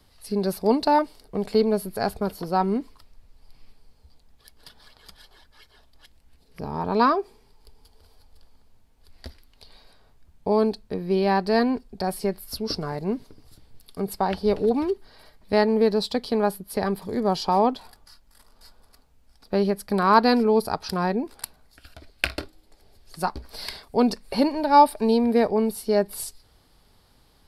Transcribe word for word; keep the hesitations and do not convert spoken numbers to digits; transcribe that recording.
ziehen das runter und kleben das jetzt erstmal zusammen. So, lala. Und werden das jetzt zuschneiden. Und zwar hier oben werden wir das Stückchen, was jetzt hier einfach überschaut, das werde ich jetzt gnadenlos abschneiden. So, und hinten drauf nehmen wir uns jetzt